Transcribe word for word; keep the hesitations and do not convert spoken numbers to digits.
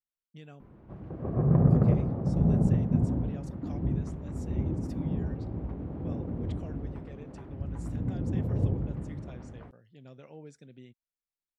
you know, okay, so let's say that somebody else will copy this. Let's say it's two years. Well, which card would you get into? The one that's ten times safer or the one that's two times safer? You know, they're always going to be